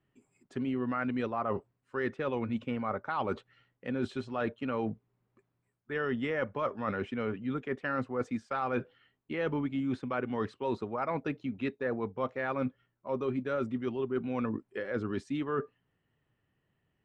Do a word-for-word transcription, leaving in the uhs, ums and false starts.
to me, reminded me a lot of Fred Taylor when he came out of college. And it's just like, you know, they're, yeah, butt runners. You know, you look at Terrence West, he's solid. Yeah, but we can use somebody more explosive. Well, I don't think you get that with Buck Allen, although he does give you a little bit more as a receiver.